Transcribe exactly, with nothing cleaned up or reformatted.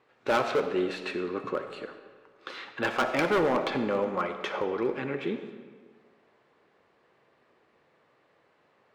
That's what these two look like here. And if I ever want to know my total energy,